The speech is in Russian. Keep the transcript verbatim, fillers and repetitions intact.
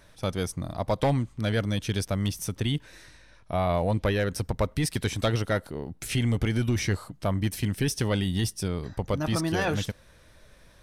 соответственно. А потом, наверное, через там месяца три он появится по подписке, точно так же, как фильмы предыдущих там Битфильм-фестивалей есть по подписке. Напоминаю, на...